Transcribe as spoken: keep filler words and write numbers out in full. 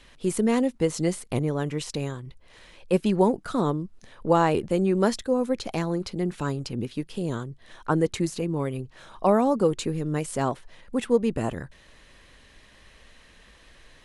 He's a man of business, and he'll understand. If he won't come, why, then you must go over to Allington and find him, if you can, on the Tuesday morning, or I'll go to him myself, which will be better.